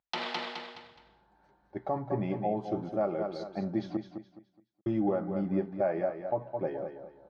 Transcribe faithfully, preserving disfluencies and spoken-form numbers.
The company also develops and distributes freeware media player PodPlayer.